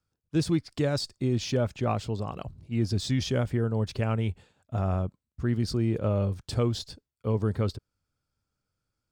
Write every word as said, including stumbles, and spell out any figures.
This week's guest is Chef Josh Lozano. He is a sous chef here in Orange County, uh, previously of Toast over in Costa